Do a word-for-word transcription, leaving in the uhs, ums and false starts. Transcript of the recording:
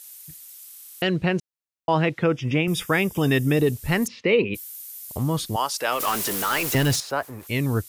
And Penn State head coach James Franklin admitted Penn State almost lost out on denying Dennis Sutton in recruiting.